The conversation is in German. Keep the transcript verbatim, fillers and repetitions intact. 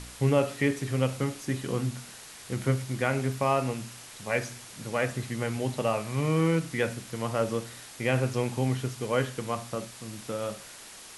hundertvierzig, hundertfünfzig und im fünften Gang gefahren und du weißt, du weißt nicht, wie mein Motor da die ganze Zeit gemacht hat, also die ganze Zeit so ein komisches Geräusch gemacht hat und äh,